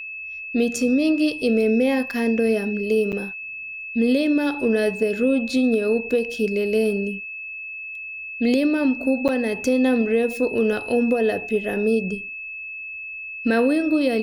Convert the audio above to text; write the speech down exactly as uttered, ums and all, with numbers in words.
Miti mingi imemea kando ya mlima. Mlima una theluji nyeupe kileleni. Mlima mkubwa na tena mrefu una umbo la piramidi. Mawingu ya